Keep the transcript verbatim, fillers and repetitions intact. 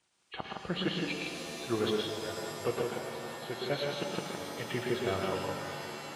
Top persisted through his but the success into his downfall.